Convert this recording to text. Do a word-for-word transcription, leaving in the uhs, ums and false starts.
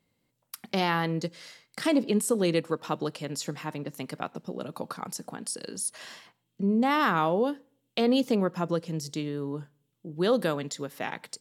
and kind of insulated Republicans from having to think about the political consequences. Now, anything Republicans do will go into effect.